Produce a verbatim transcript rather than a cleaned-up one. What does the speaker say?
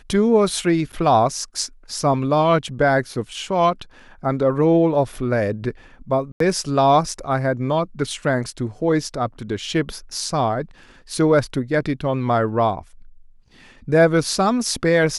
two or three flasks, some large bags of shot, and a roll of lead, but this last I had not the strength to hoist up to the ship's side so as to get it on my raft. There were some spare